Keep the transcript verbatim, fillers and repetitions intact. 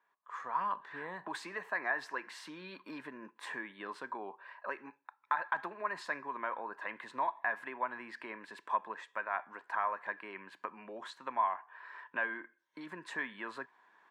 crap, yeah. Well, see, the thing is, like, see, even two years ago, like, I, I don't want to single them out all the time, because not every one of these games is published by that Ritalica Games, but most of them are. Now, even two years ago,